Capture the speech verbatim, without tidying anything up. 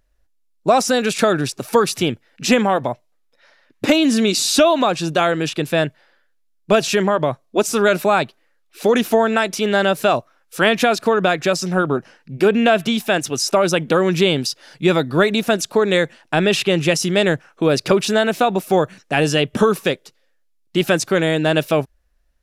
Los Angeles Chargers, the first team. Jim Harbaugh. Pains me so much as a dire Michigan fan, but it's Jim Harbaugh. What's the red flag? forty-four and nineteen in the N F L. Franchise quarterback Justin Herbert. Good enough defense with stars like Derwin James. You have a great defense coordinator at Michigan, Jesse Minter, who has coached in the N F L before. That is a perfect defense coordinator in the N F L.